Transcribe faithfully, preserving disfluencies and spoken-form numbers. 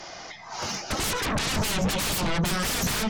Some buildings may have a